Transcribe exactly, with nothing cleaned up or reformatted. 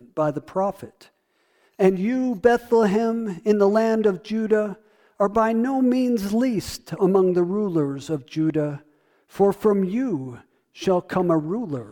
by the prophet. And you, Bethlehem, in the land of Judah, are by no means least among the rulers of Judah, for from you shall come a ruler